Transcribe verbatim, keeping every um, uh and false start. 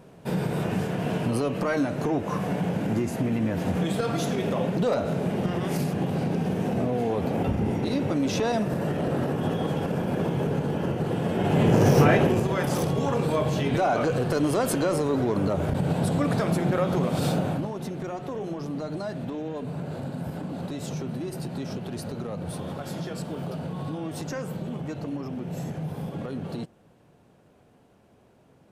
Называется правильно круг десять миллиметров. То есть это обычный металл? Да. Угу. Вот. И помещаем. А это называется горн вообще? Или да, как? Это называется газовый горн, да. Сколько там температура? Ну, температуру можно догнать до тысяча двести — тысяча триста градусов. А сейчас сколько? Ну, сейчас ну, где-то, может быть, в районе тысячи.